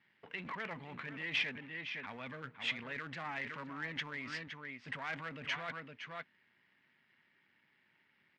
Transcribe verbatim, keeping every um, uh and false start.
in critical condition. However, she later died from her injuries. The driver of the truck